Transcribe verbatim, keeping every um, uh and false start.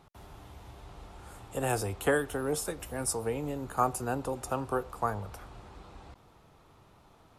It has a characteristic Transylvanian continental temperate climate.